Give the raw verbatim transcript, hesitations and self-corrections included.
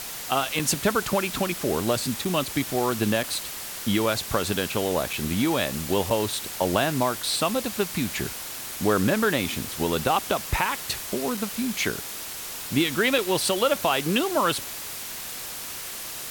Uh, in September twenty twenty-four, less than two months before the next U S presidential election, the U N will host a landmark Summit of the Future, where member nations will adopt a pact for the future. The agreement will solidify numerous